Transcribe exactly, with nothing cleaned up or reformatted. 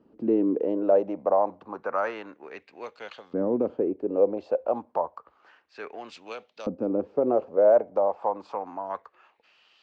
klem en lei die brandmoedery en het ook 'n geweldige ekonomiese impak. So ons hoop dat hulle vinnig werk daarvan sal maak